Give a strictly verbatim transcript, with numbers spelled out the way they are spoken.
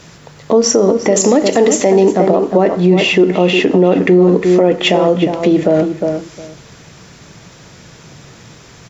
Also, there's much understanding about what you should or should not do for a child with fever.